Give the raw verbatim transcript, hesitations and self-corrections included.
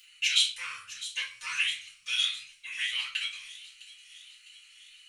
just burn, just but burning then when we got to them.